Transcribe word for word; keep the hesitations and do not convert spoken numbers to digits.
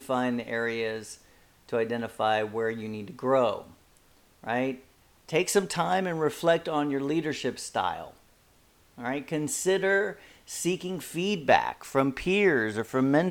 fun areas to identify where you need to grow, right? Take some time and reflect on your leadership style. All right, consider seeking feedback from peers or from mentors.